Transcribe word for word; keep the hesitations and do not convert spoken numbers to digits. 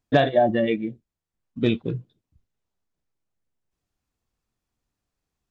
जिम्मेदारी आ जाएगी। बिल्कुल।